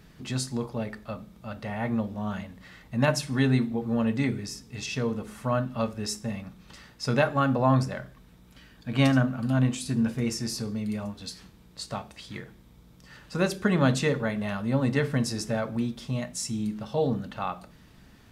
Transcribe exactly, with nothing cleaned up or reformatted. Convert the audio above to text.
just look like a, a diagonal line. And that's really what we want to do, is, is show the front of this thing. So that line belongs there. Again, I'm, I'm not interested in the faces, so maybe I'll just stop here. So that's pretty much it right now. The only difference is that we can't see the hole in the top.